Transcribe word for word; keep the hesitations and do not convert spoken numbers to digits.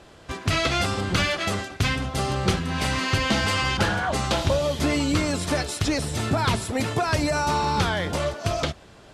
All the years that's just passed me by.